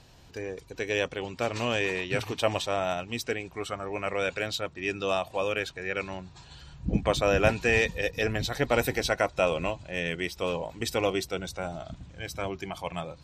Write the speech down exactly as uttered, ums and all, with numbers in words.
te, que te quería preguntar, ¿no? Eh, ya escuchamos al míster incluso en alguna rueda de prensa pidiendo a jugadores que dieran un, un paso adelante. Eh, el mensaje parece que se ha captado, ¿no? Eh, visto, visto lo visto en esta, en esta última jornada.